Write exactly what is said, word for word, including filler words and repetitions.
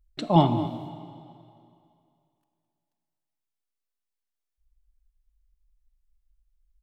on.